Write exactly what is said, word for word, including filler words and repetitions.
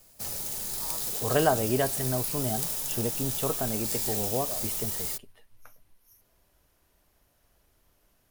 Horrela begiratzen nauzunean, zurekin txortan egiteko gogoak pizten zaizkit.